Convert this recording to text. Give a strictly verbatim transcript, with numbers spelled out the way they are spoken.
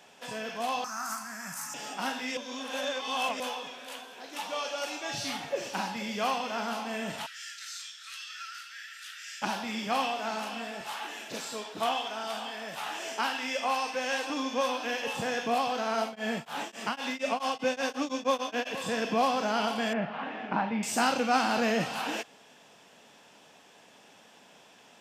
با علی بوده ما اگه جا داری بشین علی یارمه علی یارمه که سکارمه علی آب رو و اعتبارمه علی آب رو و اعتبارمه علی سروره